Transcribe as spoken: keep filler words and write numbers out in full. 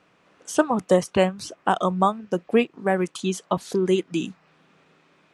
Some of their stamps are among the great rarities of philately.